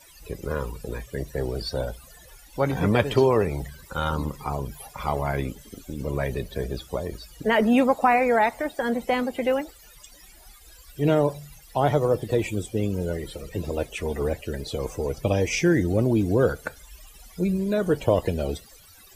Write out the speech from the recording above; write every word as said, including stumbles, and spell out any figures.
it now, and I think there was a, what do you a maturing um, of how I related to his plays. Now, do you require your actors to understand what you're doing? You know, I have a reputation as being a very sort of intellectual director and so forth, but I assure you, when we work, we never talk in those